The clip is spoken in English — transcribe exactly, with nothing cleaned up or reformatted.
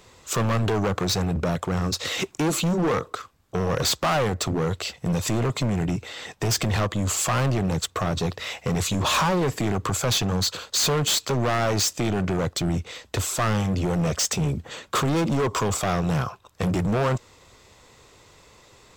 from underrepresented backgrounds. If you work or aspire to work in the theater community, this can help you find your next project. And if you hire theater professionals, search the Rise Theater Directory to find your next team. Create your profile now and get more